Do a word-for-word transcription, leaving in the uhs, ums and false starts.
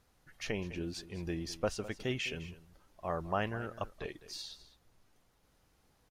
Changes in the specification are minor updates.